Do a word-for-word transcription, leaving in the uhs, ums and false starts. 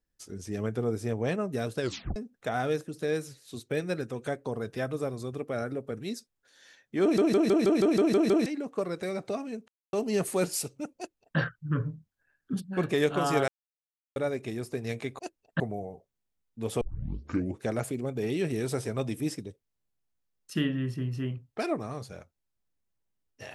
Sencillamente nos decían, bueno, ya ustedes, cada vez que ustedes suspenden, le toca corretearnos a nosotros para darle permiso. Y uy, uy, uy, uy, uy, uy, uy, uy, y los correteo a todo mi, todo mi esfuerzo. Porque ellos consideraban ah. de que ellos tenían que, como nosotros, buscar las firmas de ellos y ellos hacían los difíciles. Sí, sí, sí, sí. Pero no, o sea.